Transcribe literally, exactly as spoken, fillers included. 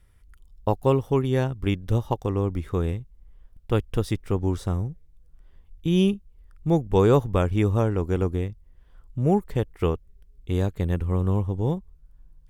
অকলশৰীয়া বৃদ্ধসকলৰ বিষয়ে তথ্যচিত্ৰবোৰ চাওঁ, ই মোক বয়স বাঢ়ি অহাৰ লগে লগে মোৰ ক্ষেত্ৰত এয়া কেনেধৰণৰ হ'ব